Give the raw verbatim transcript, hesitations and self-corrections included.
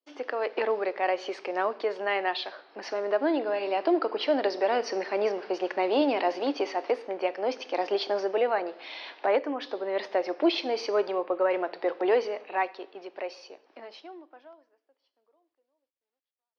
И рубрика о российской науке «Знай наших». Мы с вами давно не говорили о том, как ученые разбираются в механизмах возникновения, развития и, соответственно, диагностики различных заболеваний. Поэтому, чтобы наверстать упущенное, сегодня мы поговорим о туберкулезе, раке и депрессии. И начнем мы, пожалуй, с достаточно громкой новости.